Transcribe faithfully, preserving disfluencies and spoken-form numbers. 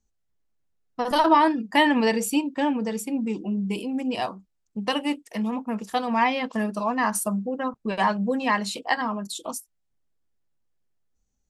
فطبعا كان المدرسين كانوا المدرسين بيبقوا متضايقين مني قوي، لدرجة إن هما كانوا بيتخانقوا معايا، كانوا بيطلعوني على السبورة ويعاقبوني على شيء أنا ما عملتوش أصلا.